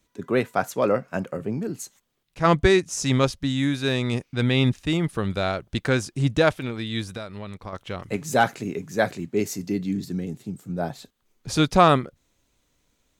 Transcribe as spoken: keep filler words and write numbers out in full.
The Great Fat Swallower and Irving Mills. Count Basie must be using the main theme from that, because he definitely used that in One O'Clock Jump. Exactly, exactly. Basie did use the main theme from that. So, Tom,